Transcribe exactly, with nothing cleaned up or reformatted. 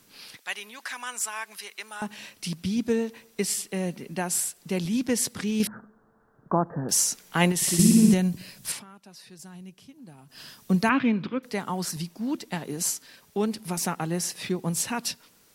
Bei den Newcomern sagen wir immer, die Bibel ist äh, das, der Liebesbrief Gottes, eines liebenden Vaters für seine Kinder. Und darin drückt er aus, wie gut er ist und was er alles für uns hat.